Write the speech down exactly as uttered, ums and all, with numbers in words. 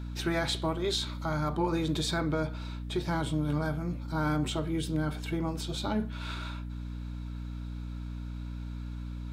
Three S bodies. Uh, I bought these in December two thousand eleven, um, so I've used them now for three months or so.